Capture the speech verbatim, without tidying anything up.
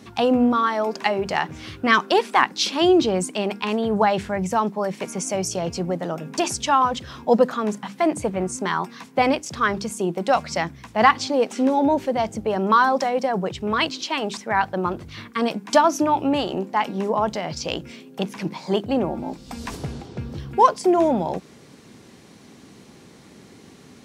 a mild odor. Now, if that changes in any way, for example, if it's associated with a lot of discharge or becomes offensive in smell, then it's time to see the doctor. But actually, it's normal for there to be a mild odor which might change throughout the month, and it does not mean that you are dirty. It's completely normal. What's normal?